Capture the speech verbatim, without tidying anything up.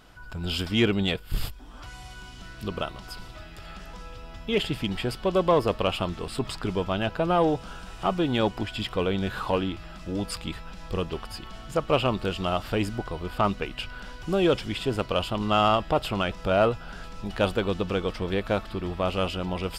Ten żwir mnie... Dobranoc. Jeśli film się spodobał, zapraszam do subskrybowania kanału, aby nie opuścić kolejnych hollywoodzkich produkcji. Zapraszam też na facebookowy fanpage. No i oczywiście zapraszam na patronite kropka p l każdego dobrego człowieka, który uważa, że może